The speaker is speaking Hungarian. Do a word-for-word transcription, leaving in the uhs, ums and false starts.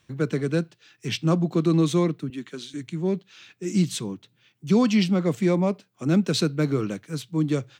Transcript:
megbetegedett, és Nabukodonozor, tudjuk, ez ki volt, így szólt. Gyógyítsd meg a fiamat, ha nem teszed, megöllek. Ezt mondja